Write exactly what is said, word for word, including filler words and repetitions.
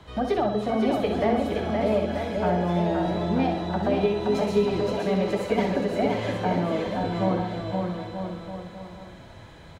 もちろん私もミステリー大好きなので、あのね、赤い霊柩車シリーズとかね、めっちゃ好きなんですね。あの、あの